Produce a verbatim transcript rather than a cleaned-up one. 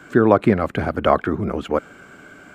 if you're lucky enough to have a doctor who knows what